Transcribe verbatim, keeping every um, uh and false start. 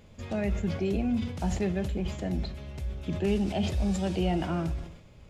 zu dem, was wir wirklich sind. Die bilden echt unsere D N A.